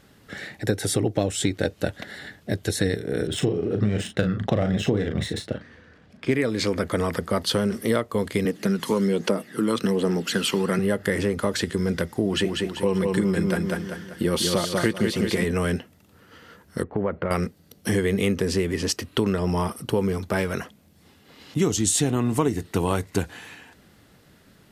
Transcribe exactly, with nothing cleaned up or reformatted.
Että tässä on lupaus siitä, että, että se myös tämän Koranin suojelemisesta. Kirjalliselta kannalta katsoen Jaakko on kiinnittänyt huomiota ylösnousemuksen suuren jakeisiin kaksikymmentäkuusi kolmekymmentä, jossa rytmisin keinoin kuvataan hyvin intensiivisesti tunnelmaa tuomion päivänä. Joo, siis sehän on valitettavaa, että